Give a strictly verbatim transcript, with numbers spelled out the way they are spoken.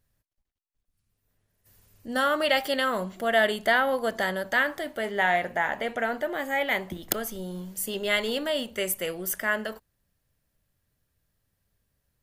No, mira que no, por ahorita Bogotá no tanto y pues la verdad, de pronto más adelantico sí, sí me anime y te esté buscando.